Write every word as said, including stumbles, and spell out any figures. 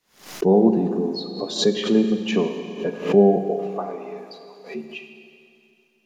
Bald eagles are sexually mature at four or five years of age.